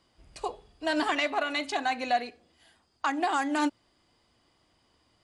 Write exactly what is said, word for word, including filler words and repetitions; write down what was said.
ಥು, ನನ್ನ ಹಣೆ ಬರನೇ ಚೆನ್ನಾಗಿಲ್ಲ ರೀ. ಅಣ್ಣ ಅಣ್ಣ